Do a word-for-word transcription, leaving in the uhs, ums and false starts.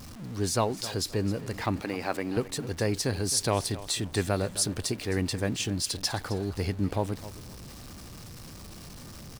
result has been that the company, having looked at the data, has started to develop some particular interventions to tackle the hidden poverty.